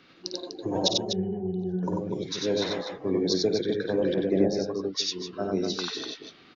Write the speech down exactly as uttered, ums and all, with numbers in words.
Abanyamuryango Ikibazo Ubuyobozi bw'Akarere ka Burera bwemeza ko kibahangayikishije